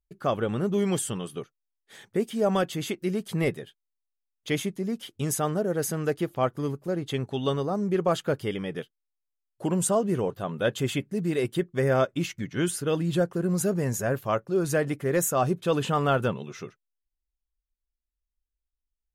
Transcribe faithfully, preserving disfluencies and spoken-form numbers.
kavramını duymuşsunuzdur. Peki ama çeşitlilik nedir? Çeşitlilik, insanlar arasındaki farklılıklar için kullanılan bir başka kelimedir. Kurumsal bir ortamda çeşitli bir ekip veya iş gücü sıralayacaklarımıza benzer farklı özelliklere sahip çalışanlardan oluşur.